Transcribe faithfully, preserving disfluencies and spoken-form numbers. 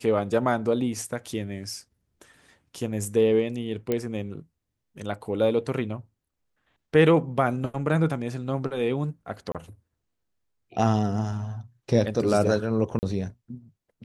que van llamando a lista quienes, quienes deben ir pues en el, en la cola del otorrino, pero van nombrando también es el nombre de un actor. Ah, qué actor, la Entonces verdad ya, yo no lo conocía.